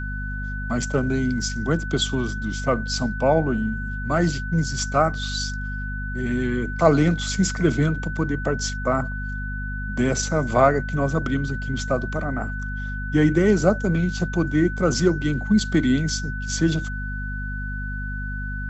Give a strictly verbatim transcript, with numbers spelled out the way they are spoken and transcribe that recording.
mas também cinquenta pessoas do estado de São Paulo e mais de quinze estados, eh, talentos se inscrevendo para poder participar dessa vaga que nós abrimos aqui no estado do Paraná. E a ideia exatamente é poder trazer alguém com experiência, que seja